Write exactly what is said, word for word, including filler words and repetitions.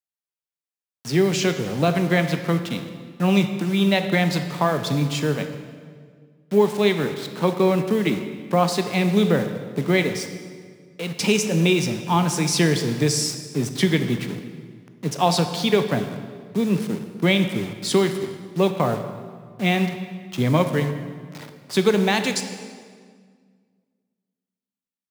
Zero sugar, eleven grams of protein, and only three net grams of carbs in each serving. Four flavors, cocoa and fruity, frosted and blueberry, the greatest. It tastes amazing. Honestly, seriously, this is too good to be true. It's also keto-friendly, gluten-free, grain-free, soy-free, low-carb, and G M O-free. So go to Magix